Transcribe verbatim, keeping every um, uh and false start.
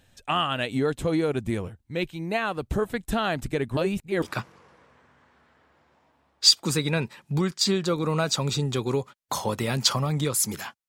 On at your Toyota dealer, making now the perfect time to get a great year. 십구 세기는 물질적으로나 정신적으로 거대한 전환기였습니다.